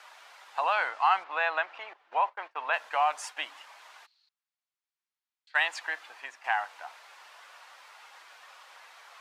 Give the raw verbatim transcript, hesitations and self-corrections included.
Hello, I'm Blair Lemke. Welcome to Let God Speak. Transcript of his character.